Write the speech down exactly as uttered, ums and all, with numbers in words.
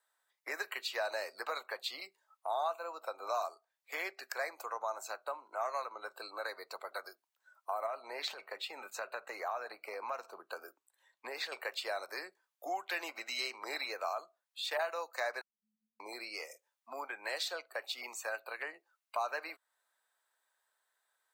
எதிர்கட்சியான liberal கட்சி ஆதரவு தந்ததால் had crime தொடர்பான சட்டம் நாடாளுமன்றத்தில் நிறைவேற்றப்பட்டது. ஆனால் நேஷனல் கட்சி இந்த சட்டத்தை ஆதரிக்க மறுத்துவிட்டது. நேஷனல் கட்சியானது கூட்டணி விதியை மீறியதால் ஷேடோ கேபினட் மீறிய மூன்று நேஷனல் கட்சியின் செனட்டர்கள் பதவி